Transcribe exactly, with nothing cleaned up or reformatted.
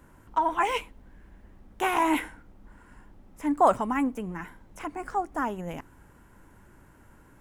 อ๋อยแกฉันโกรธเขามากจริงๆนะฉันไม่เข้าใจเลยอะ